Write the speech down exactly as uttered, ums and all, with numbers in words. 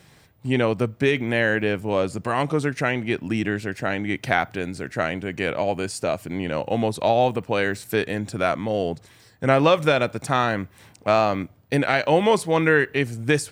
you know, the big narrative was the Broncos are trying to get leaders, they're trying to get captains, they're trying to get all this stuff. And, you know, almost all of the players fit into that mold. And I loved that at the time. Um, and I almost wonder if this